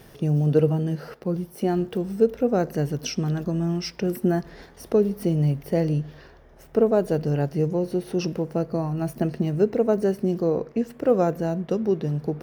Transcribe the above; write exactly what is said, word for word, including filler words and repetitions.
Umundurowanych policjantów wyprowadza zatrzymanego mężczyznę z policyjnej celi, wprowadza do radiowozu służbowego, następnie wyprowadza z niego i wprowadza do budynku